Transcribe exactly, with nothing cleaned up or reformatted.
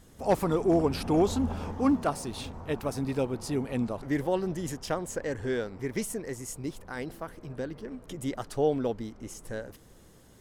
offene Ohren stoßen und dass sich etwas in dieser Beziehung ändert. Wir wollen diese Chance erhöhen. Wir wissen, es ist nicht einfach in Belgien. Die Atomlobby ist